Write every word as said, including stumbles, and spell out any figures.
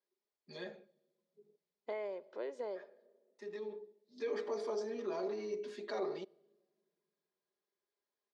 né? É, pois é. Entendeu? Deus pode fazer milagre e tu ficar limpo.